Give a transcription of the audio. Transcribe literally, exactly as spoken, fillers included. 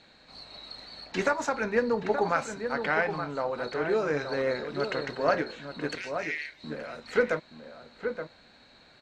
Y estamos aprendiendo un poco más acá en un laboratorio desde nuestro antropodario, frente a